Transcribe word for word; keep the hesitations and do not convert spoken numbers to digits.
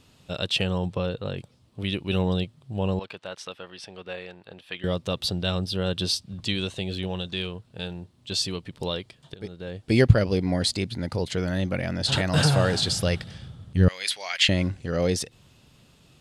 a channel, but like we we don't really want to look at that stuff every single day and, and figure out the ups and downs. Or just do the things you want to do and just see what people like at the end of the day. But you're probably more steeped in the culture than anybody on this channel, as far as just like you're always watching, you're always